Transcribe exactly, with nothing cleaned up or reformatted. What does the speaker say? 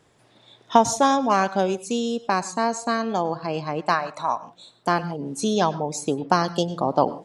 學生話佢知白沙山路係喺大棠，但係唔知有冇小巴經嗰度